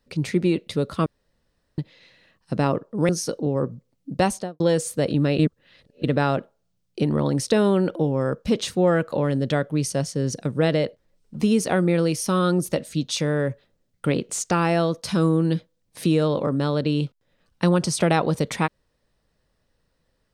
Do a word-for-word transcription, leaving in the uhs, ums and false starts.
contribute to a conversation about rings or best of lists that you might read about in Rolling Stone or Pitchfork or in the dark recesses of Reddit. These are merely songs that feature great style, tone, feel, or melody. I want to start out with a track